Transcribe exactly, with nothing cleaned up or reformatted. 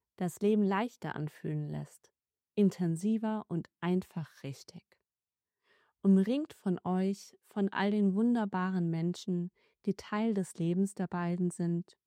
das Leben leichter anfühlen lässt, intensiver und einfach richtig. Umringt von euch, von all den wunderbaren Menschen, die Teil des Lebens der beiden sind